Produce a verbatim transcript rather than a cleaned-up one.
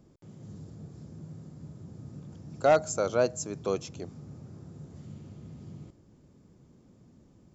как сажать цветочки